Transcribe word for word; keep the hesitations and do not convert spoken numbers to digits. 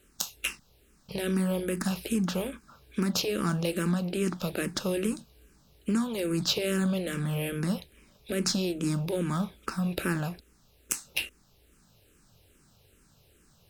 Namirembe cathedral ma tye ot lega madit pa katoli nongo i wi cere me Namirembe ma tye idye boma Kampala.